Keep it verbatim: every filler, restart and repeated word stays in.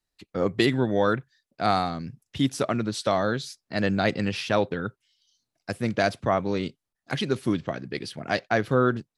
a big reward, um, pizza under the stars, and a night in a shelter. I think that's probably actually the food's probably the biggest one. I, I've heard